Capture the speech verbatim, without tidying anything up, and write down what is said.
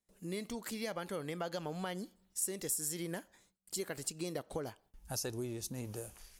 nentuukirira abantu bano ne mbagamba mumanyi ssente sizirina kireka tekigenda kukola. I said we just need to